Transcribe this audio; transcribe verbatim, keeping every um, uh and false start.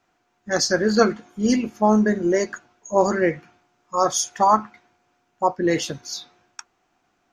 As a result, eel found in Lake Ohrid are stocked populations.